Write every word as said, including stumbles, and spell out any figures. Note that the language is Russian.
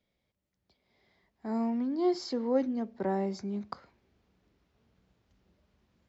а у меня сегодня праздник